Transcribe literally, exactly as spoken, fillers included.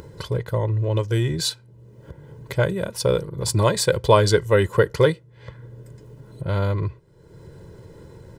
click on one of these. Okay, yeah, so that's nice. It applies it very quickly. Um,